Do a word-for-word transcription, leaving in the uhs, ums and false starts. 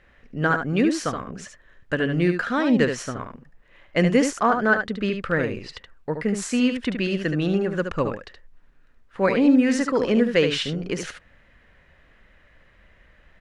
not new songs, but a new kind of song, and this ought not to be praised, or conceived to be the meaning of the poet. For any musical innovation is